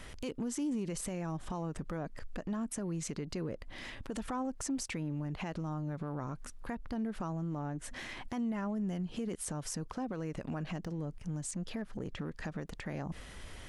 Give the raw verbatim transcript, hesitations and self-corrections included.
It was easy to say I'll follow the brook, but not so easy to do it, for the frolicsome stream went headlong over rocks, crept under fallen logs, and now and then hid itself so cleverly that one had to look and listen carefully to recover the trail.